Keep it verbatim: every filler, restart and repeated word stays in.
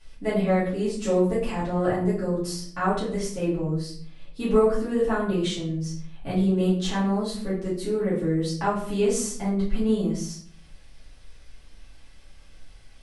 Then Heracles drove the cattle and the goats out of the stables. He broke through the foundations, and he made channels for the two rivers, Alpheus and Peneus.